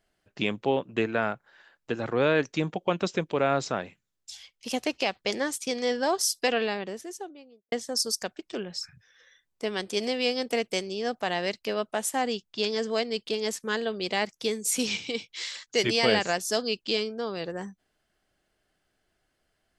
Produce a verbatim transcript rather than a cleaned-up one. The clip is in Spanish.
Tiempo de la, de la Rueda del Tiempo, ¿cuántas temporadas hay? Fíjate que apenas tiene dos, pero la verdad es que son bien intensos sus capítulos. Te mantiene bien entretenido para ver qué va a pasar y quién es bueno y quién es malo, mirar quién sí Sí, tenía la pues. razón y quién no, ¿verdad?